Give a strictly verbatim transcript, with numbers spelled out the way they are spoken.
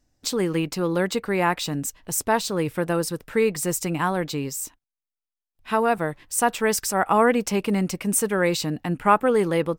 Actually lead to allergic reactions, especially for those with pre-existing allergies. However, such risks are already taken into consideration and properly labeled